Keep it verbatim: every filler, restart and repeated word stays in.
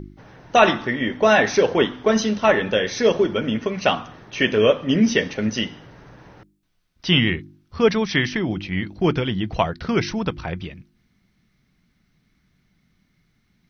大力培育关爱社会、关心他人的社会文明风尚，取得明显成绩。近日，贺州市税务局获得了一块特殊的牌匾。